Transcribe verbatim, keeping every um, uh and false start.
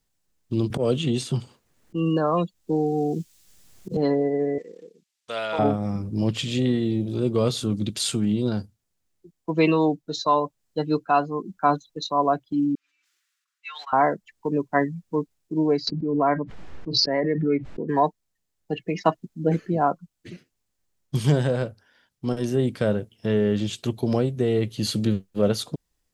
Não pode isso. Não, tipo, é, Tá tô, um monte de negócio, gripe suína. tô vendo o pessoal, já viu o caso, o caso do pessoal lá que deu lar, tipo, comeu carne de porco cru, aí subiu larva pro cérebro e ficou, nossa, só de pensar fico tudo arrepiado. Mas aí, cara, é, a gente trocou uma ideia aqui sobre várias coisas.